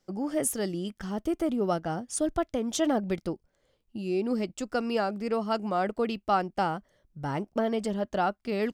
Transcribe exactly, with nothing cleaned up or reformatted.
ಮಗು ಹೆಸ್ರಲ್ಲಿ ಖಾತೆ ತೆರ್ಯೋವಾಗ ಸ್ವಲ್ಪ ಟೆನ್ಷನ್ ಆಗ್ಬಿಡ್ತು. ಏನೂ ಹೆಚ್ಚೂಕಮ್ಮಿ ಆಗ್ದಿರೋ ಹಾಗ್ ಮಾಡ್ಕೊಡೀಪ್ಪ ಅಂತ ಬ್ಯಾಂಕ್ ಮ್ಯಾನೇಜರ್ ಹತ್ರ ಕೇಳ್